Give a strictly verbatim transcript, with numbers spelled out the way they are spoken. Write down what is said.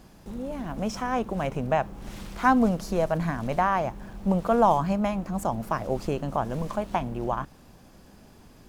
เนี่ยไม่ใช่กูหมายถึงแบบถ้ามึงเคลียร์ปัญหาไม่ได้อะมึงก็รอให้แม่งทั้งสองฝ่ายโอเคกันก่อนแล้วมึงค่อยแต่งดีวะ